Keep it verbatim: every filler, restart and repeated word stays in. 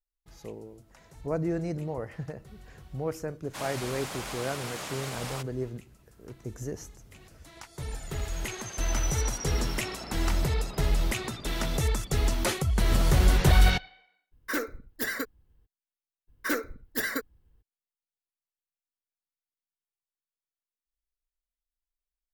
So what do you need more? More simplified way to, to run a machine? I don't believe it exists.